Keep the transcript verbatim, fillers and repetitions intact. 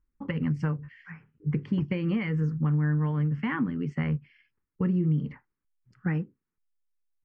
helping. And so right. the key thing is, is when we're enrolling the family, we say, what do you need? Right.